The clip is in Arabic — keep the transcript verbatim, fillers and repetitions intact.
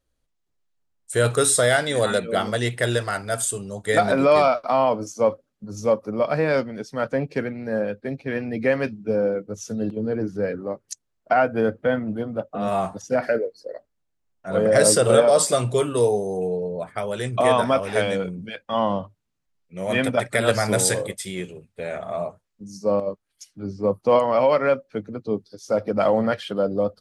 فيها قصة يعني، ولا يعني ولا عمال يتكلم عن نفسه انه لا، جامد اللي وكده؟ هو اه بالظبط بالظبط، اللي هو هي من اسمها تنكر ان تنكر اني جامد، آه، بس مليونير ازاي، اللي هو قاعد فاهم بيمدح في نفسه، اه، بس هي حلوه بصراحه. انا وهي بحس الراب صغيره. اصلا كله حوالين اه كده، مدح. حوالين ان بي... اه إن هو انت بيمدح في بتتكلم عن نفسه. نفسك كتير وبتاع. اه. بالظبط بالظبط، هو هو الراب فكرته تحسها كده، او نكش بقى اللي هو